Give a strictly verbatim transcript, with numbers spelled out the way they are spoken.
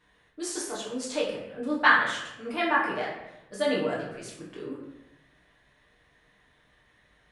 Mister Sutton was taken and was banished, and came back again, as any worthy priest would do.